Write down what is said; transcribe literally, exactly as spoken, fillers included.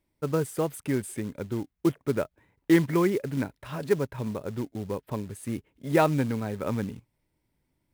Soft ꯁ꯭ꯀꯤꯜꯁꯤꯡ ꯑꯗꯨ ꯎꯠꯄꯗ employee ꯑꯗꯨꯅ ꯊꯥꯖꯕ ꯊꯝꯕ ꯑꯗꯨ ꯎꯕ ꯐꯪꯕꯁꯤ ꯌꯥꯝꯅ ꯅꯨꯡꯉꯥꯏꯕ ꯑꯃꯅꯤ꯫